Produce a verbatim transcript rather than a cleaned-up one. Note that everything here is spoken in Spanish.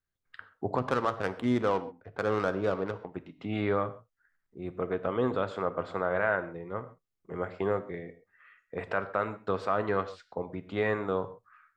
Busco estar más tranquilo, estar en una liga menos competitiva, y porque también ya es una persona grande, ¿no? Me imagino que estar tantos años compitiendo